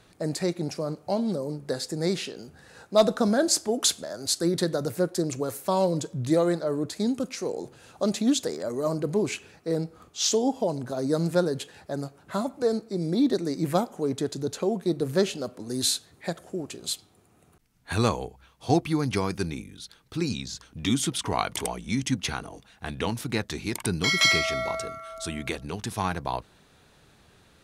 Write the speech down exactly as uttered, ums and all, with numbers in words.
and taken to an unknown destination. Now, the command spokesman stated that the victims were found during a routine patrol on Tuesday around the bush in Sohongayan village and have been immediately evacuated to the Toge Divisional Police headquarters. Hello, hope you enjoyed the news. Please do subscribe to our YouTube channel and don't forget to hit the notification button so you get notified about